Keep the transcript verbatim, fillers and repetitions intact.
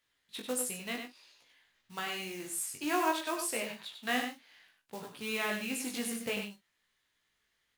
Tipo assim, né? Mas, e eu acho que é o certo, né? Porque ali se dizem tem